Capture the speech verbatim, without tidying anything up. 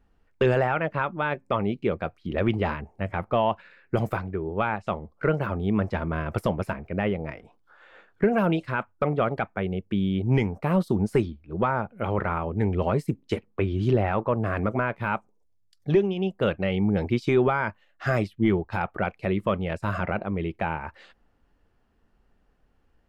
เตือนแล้วนะครับว่าตอนนี้เกี่ยวกับผีและวิญญาณนะครับก็ลองฟังดูว่าสองเรื่องราวนี้มันจะมาผสมผสานกันได้ยังไงเรื่องราวนี้ครับต้องย้อนกลับไปในปีหนึ่งเก้าศูนย์สี่หรือว่าราวๆหนึ่งร้อยสิบเจ็ดปีที่แล้วก็นานมากๆครับเรื่องนี้นี่เกิดในเมืองที่ชื่อว่าไฮส์วิลล์ครับรัฐแคลิฟอร์เนียสหรัฐอเมริกา